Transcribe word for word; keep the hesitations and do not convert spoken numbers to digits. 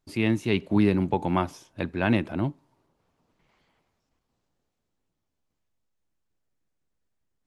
conciencia y cuiden un poco más el planeta, ¿no?